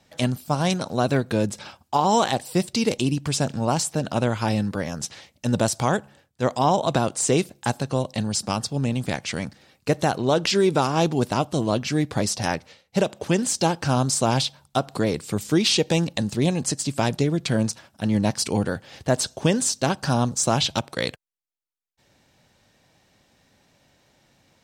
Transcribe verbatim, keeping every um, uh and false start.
and fine leather goods, all at fifty to eighty percent less than other high-end brands. And the best part? They're all about safe, ethical, and responsible manufacturing. Get that luxury vibe without the luxury price tag. Hit up quince.com slash upgrade for free shipping and three sixty-five day returns on your next order. That's quince.com slash upgrade.